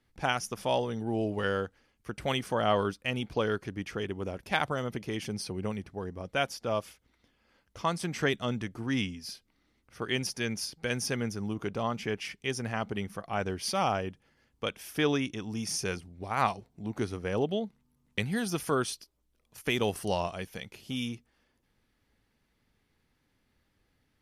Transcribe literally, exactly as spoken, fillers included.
passed the following rule where for twenty-four hours, any player could be traded without cap ramifications, so we don't need to worry about that stuff. Concentrate on degrees. For instance, Ben Simmons and Luka Doncic isn't happening for either side, but Philly at least says, wow, Luka's available? And here's the first fatal flaw, I think. He